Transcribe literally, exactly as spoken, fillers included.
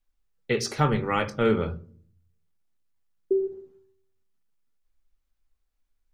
It's coming right over.